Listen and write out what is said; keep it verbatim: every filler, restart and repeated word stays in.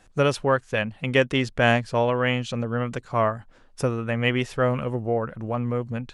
Let us work then, and get these bags all arranged on the rim of the car, so that they may be thrown overboard at one movement.